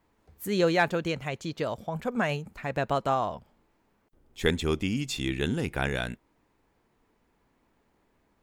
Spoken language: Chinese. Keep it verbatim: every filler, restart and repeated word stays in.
自由亚洲电台记者黄春梅台北报道。全球第一起人类感染